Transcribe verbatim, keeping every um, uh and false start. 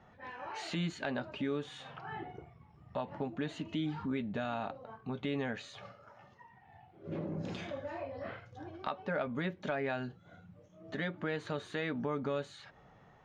seized and accused of complicity with the mutineers. After a brief trial, three priests, Jose Burgos,